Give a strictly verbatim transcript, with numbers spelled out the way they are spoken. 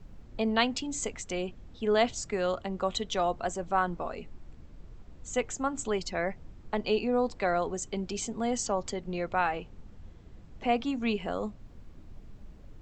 In nineteen sixty, he left school and got a job as a van boy. Six months later, an eight-year-old girl was indecently assaulted nearby. Peggy Rehill,